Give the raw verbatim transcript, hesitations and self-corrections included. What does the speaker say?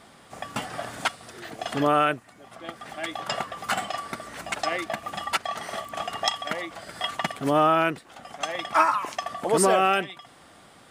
Come on. Let's go. Tight. Tight. Tight. Come on. Tight. Ah! Almost Come on. Tight.